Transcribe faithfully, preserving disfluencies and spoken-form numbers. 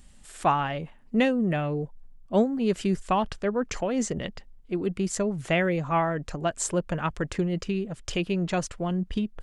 Fie, no, no. Only if you thought there were toys in it. It would be so very hard to let slip an opportunity of taking just one peep.